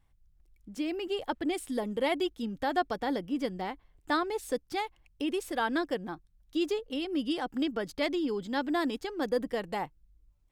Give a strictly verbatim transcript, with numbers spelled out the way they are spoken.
जे मिगी अपने सलैंडरै दी कीमता दा पता लग्गी जंदा ऐ तां में सच्चैं एह्दी सराह्ना करनां की जे एह् मिगी अपने बजटै दी योजना बनाने च मदद करदा ऐ।